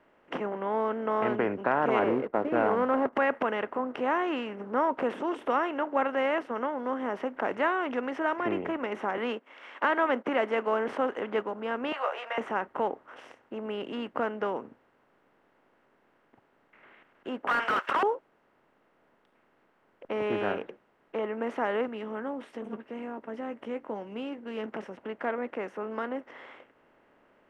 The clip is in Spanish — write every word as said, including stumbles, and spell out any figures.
que uno no... Inventar, que, marica, sí, o sea... uno no se puede poner con que, ay, no, qué susto, ay, no guarde eso, no, uno se hace callado, yo me hice la marica sí. y me salí. Ah, no, mentira, llegó el so... llegó mi amigo y me sacó. Y mi y cuando... Y cuando tú... Eh, sí, él me salió y me dijo, no, usted por qué se va para allá, quede conmigo, y empezó a explicarme que esos manes...